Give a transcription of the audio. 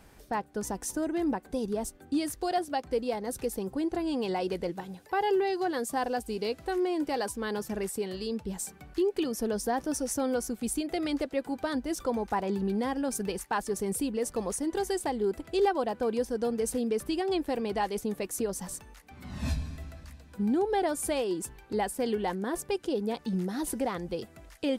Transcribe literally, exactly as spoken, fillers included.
Impactos absorben bacterias y esporas bacterianas que se encuentran en el aire del baño, para luego lanzarlas directamente a las manos recién limpias. Incluso los datos son lo suficientemente preocupantes como para eliminarlos de espacios sensibles como centros de salud y laboratorios donde se investigan enfermedades infecciosas. Número seis. La célula más pequeña y más grande. El